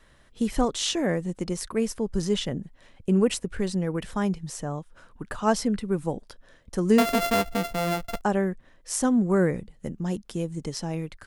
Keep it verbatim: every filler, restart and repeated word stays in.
He felt sure that the disgraceful position in which the prisoner would find himself would cause him to revolt, to lose himself, to utter some word that might give the desired